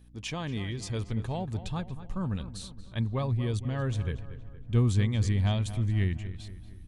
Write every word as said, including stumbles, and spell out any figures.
The Chinese has been called the type of permanence, and well he has merited it, dozing as he has through the ages.